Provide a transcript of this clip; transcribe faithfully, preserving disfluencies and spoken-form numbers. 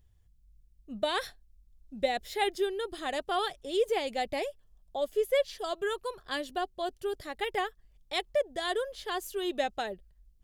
বাহ্! ব্যবসার জন্য ভাড়া পাওয়া এই জায়গাটায় অফিসের সবরকম আসবাবপত্র থাকাটা একটা দারুণ সাশ্রয়ী ব্যাপার।